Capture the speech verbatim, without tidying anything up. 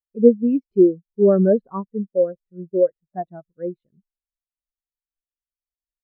It is these two who are most often forced to resort to such operations.